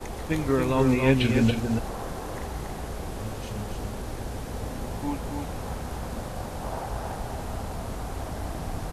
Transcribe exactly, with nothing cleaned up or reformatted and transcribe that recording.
Finger along the edge of the... Cool, cool.